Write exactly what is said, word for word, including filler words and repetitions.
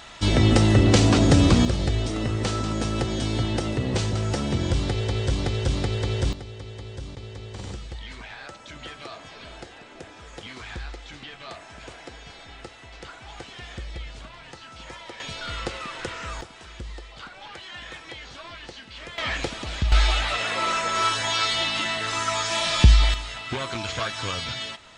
Welcome to Fight Club.